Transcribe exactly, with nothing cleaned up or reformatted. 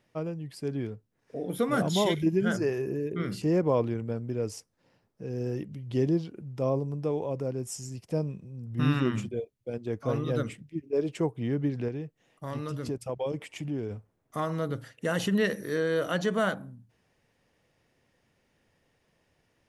halen yükseliyor. O, o E, zaman Ama o şey, dediğiniz he, e, e, hı, şeye bağlıyorum ben biraz. E, gelir dağılımında o adaletsizlikten büyük hı, ölçüde bence kay yani anladım, şu birileri çok yiyor, birileri gittikçe anladım, tabağı küçülüyor. anladım. Yani şimdi e, acaba